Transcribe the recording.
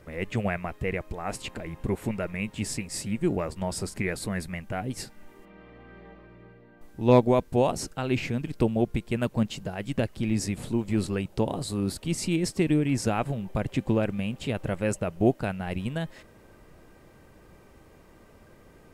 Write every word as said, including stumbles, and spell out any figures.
O médium é matéria plástica e profundamente sensível às nossas criações mentais. Logo após, Alexandre tomou pequena quantidade daqueles eflúvios leitosos que se exteriorizavam particularmente através da boca, narina